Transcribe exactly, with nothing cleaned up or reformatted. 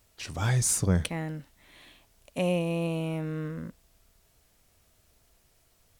שבע עשרה. כן.